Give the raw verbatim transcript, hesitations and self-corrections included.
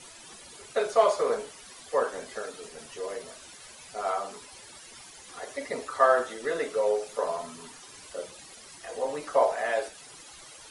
But it's also important in terms of enjoyment. Um, I think in cards you really go from the, what we call as